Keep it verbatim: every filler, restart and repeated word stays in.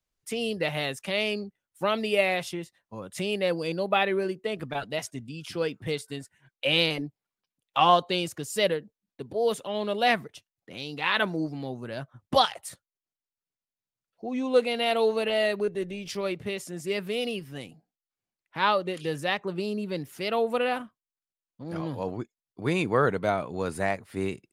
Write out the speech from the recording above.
team that has came from the ashes, or a team that ain't nobody really think about, that's the Detroit Pistons. And all things considered, the Bulls own the leverage. They ain't got to move them over there. But who you looking at over there with the Detroit Pistons, if anything? How did does Zach LaVine even fit over there? No, well, we, we ain't worried about what Zach fit.